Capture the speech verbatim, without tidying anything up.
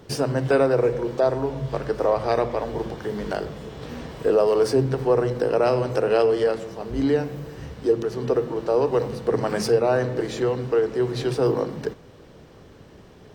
Esa meta era de reclutarlo para que trabajara para un grupo criminal. El adolescente fue reintegrado, entregado ya a su familia, y el presunto reclutador, bueno, pues permanecerá en prisión preventiva oficiosa durante